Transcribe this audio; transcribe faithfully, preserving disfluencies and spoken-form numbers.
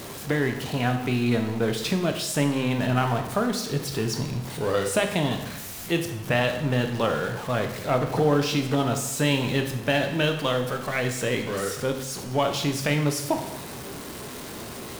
very campy and there's too much singing, and I'm like, first, it's Disney. Right. Second, it's Bette Midler. Like, of course she's gonna sing. It's Bette Midler, for Christ's sake. Right. That's what she's famous for.